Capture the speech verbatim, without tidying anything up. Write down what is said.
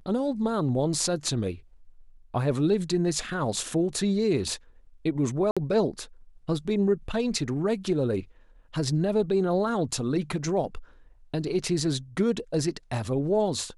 An old man once said to me, "I have lived in this house forty years. It was well built, has been repainted regularly, has never been allowed to leak a drop, and it is as good as it ever was."